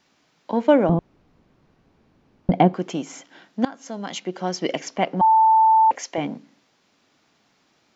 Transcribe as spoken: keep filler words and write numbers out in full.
Overall, equities, not so much because we expect more to expand.